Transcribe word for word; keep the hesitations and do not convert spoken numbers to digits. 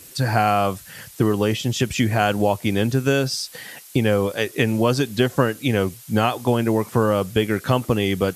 to have the relationships you had walking into this? You know, and was it different, you know, not going to work for a bigger company, but